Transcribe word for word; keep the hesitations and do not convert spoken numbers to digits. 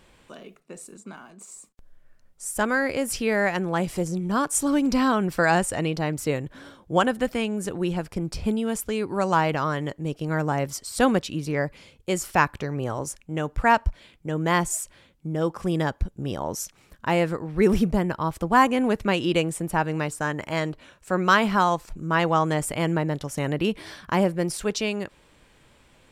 Like, this is nuts. Summer is here and life is not slowing down for us anytime soon. One of the things we have continuously relied on making our lives so much easier is Factor meals. No prep, no mess, no cleanup meals. I have really been off the wagon with my eating since having my son, and for my health, my wellness, and my mental sanity, I have been switching